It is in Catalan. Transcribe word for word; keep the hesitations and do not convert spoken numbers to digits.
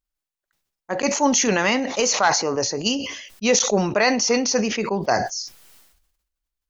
Aquest funcionament és fàcil de seguir i es comprèn sense dificultats.